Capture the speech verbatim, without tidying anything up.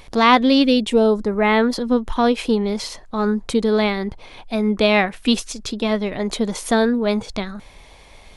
Gladly they drove the rams of Polyphemus on to the land, and there feasted together until the sun went down.